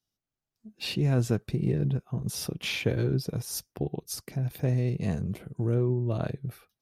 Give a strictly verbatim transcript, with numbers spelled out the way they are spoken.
She has appeared on such shows as Sports Cafe and Raw Live.